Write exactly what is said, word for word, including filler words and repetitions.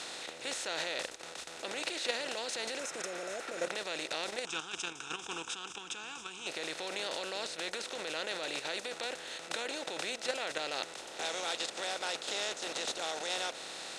हिस्सा है। अमेरिकी शहर लॉस एंजलिस के जंगलात में लगने वाली आग ने जहां चंद घरों को नुकसान पहुंचाया, वहीं कैलिफोर्निया और लॉस वेगस को मिलाने वाली हाईवे पर गाड़ियों को भी जला डाला।